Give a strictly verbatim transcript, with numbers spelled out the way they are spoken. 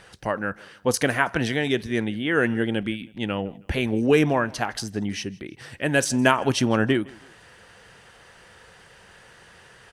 partner, what's going to happen is you're going to get to the end of the year and you're going to be, you know, paying way more in taxes than you should be. And that's not what you want to do.